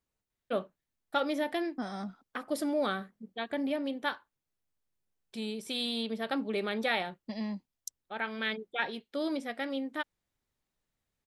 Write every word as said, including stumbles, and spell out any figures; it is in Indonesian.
Loh, kalau misalkan Heeh. aku semua, misalkan dia minta di si misalkan bule manja ya. Mm-mm. Orang manca itu misalkan minta